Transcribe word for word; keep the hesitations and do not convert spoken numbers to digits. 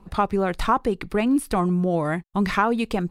popular topic, brainstorm more on how you can